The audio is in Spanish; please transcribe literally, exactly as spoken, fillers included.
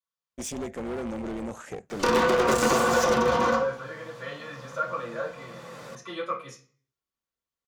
Y si le cambió el nombre bien ojete. Yo estaba con la idea de que es que hay otro que es